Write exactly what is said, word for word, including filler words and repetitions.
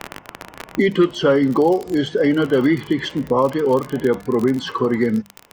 Ituzaingó ist einer der wichtigsten Badeorte der Provinz Corién.